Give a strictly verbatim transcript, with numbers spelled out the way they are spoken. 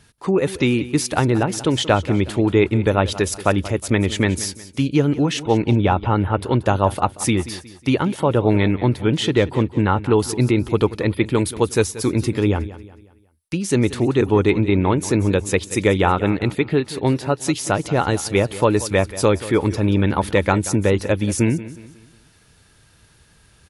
Q F D ist eine leistungsstarke Methode im Bereich des Qualitätsmanagements, die ihren Ursprung in Japan hat und darauf abzielt, die Anforderungen und Wünsche der Kunden nahtlos in den Produktentwicklungsprozess zu integrieren. Diese Methode wurde in den neunzehnhundertsechziger Jahren entwickelt und hat sich seither als wertvolles Werkzeug für Unternehmen auf der ganzen Welt erwiesen.